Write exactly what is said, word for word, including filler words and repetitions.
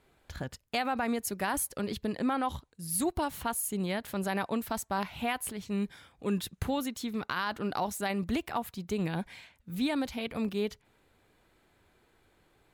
tritt. Er war bei mir zu Gast und ich bin immer noch super fasziniert von seiner unfassbar herzlichen und positiven Art und auch seinen Blick auf die Dinge, wie er mit Hate umgeht.